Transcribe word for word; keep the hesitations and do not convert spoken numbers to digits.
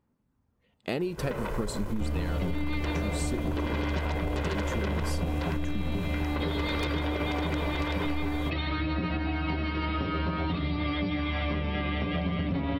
Any type of person who's there to sit with you, patrons, to